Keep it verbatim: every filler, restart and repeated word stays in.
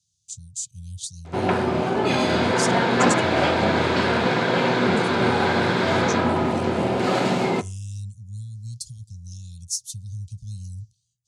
church and actually and where we talk a lot. It's several hundred people a year.